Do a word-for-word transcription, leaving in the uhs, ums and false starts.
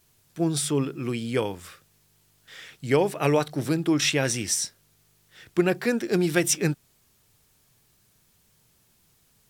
Punsul lui Iov. Iov a luat cuvântul și a zis: Până când îmi veți